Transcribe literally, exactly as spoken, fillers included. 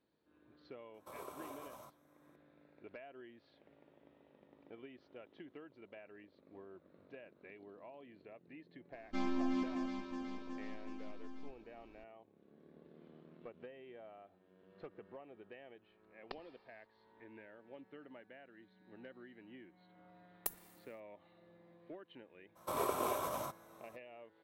So at three minutes, the batteries, at least uh, two-thirds of the batteries were dead. They were all used up. These two packs popped out, and uh, they're cooling down now. But they uh, took the brunt of the damage. And one of the packs in there, one-third of my batteries were never even used. So fortunately, I have